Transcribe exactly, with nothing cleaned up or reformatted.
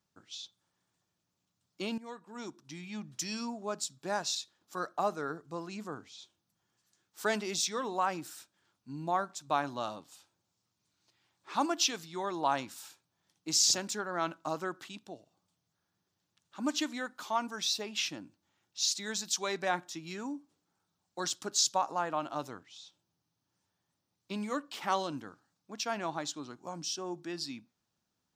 In your group, do you do what's best for other believers? Friend, is your life marked by love? How much of your life is centered around other people? How much of your conversation steers its way back to you or puts spotlight on others? In your calendar, which I know high school is like, well, I'm so busy.